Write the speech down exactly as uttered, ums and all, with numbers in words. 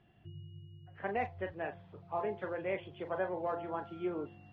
connectedness or interrelationship, whatever word you want to use,